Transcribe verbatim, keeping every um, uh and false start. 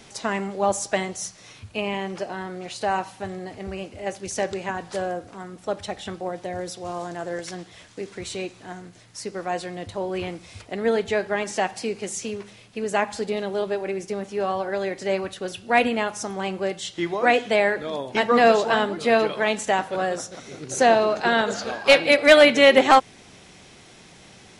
time well spent, and um, your staff, and, and we, as we said, we had the um, flood protection board there as well, and others, and we appreciate um, Supervisor Natoli and, and really Joe Grindstaff too, because he he was actually doing a little bit what he was doing with you all earlier today, which was writing out some language. He was? Right there. No, uh, no um, Joe, Joe Grindstaff was. So um, it, it really did help.